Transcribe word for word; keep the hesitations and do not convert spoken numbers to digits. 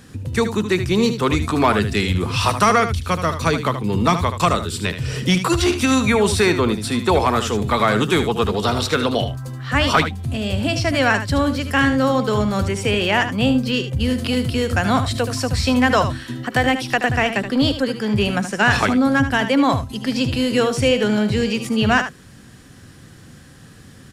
積極的に取り組まれている働き方改革の中からですね、育児休業制度についてお話を伺えるということでございますけれども、はい、はいえー、弊社では長時間労働の是正や年次有給休暇の取得促進など働き方改革に取り組んでいますが、はい、その中でも育児休業制度の充実には